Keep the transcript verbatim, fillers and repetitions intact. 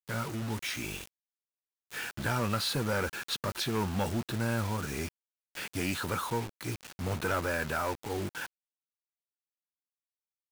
a úbočí. Dál na sever spatřil mohutné hory, jejich vrcholky modravé dálkou